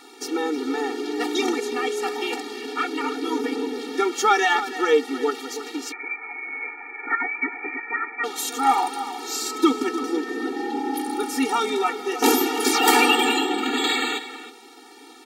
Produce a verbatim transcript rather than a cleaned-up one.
Man to man. The view is nice up here. I'm not moving. Don't try to act brave, you worthless piece of... So strong. Stupid loop. Let's see how you like this.